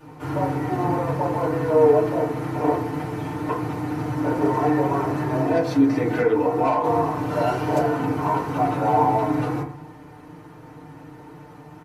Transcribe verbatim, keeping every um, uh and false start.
Absolutely incredible. Wow.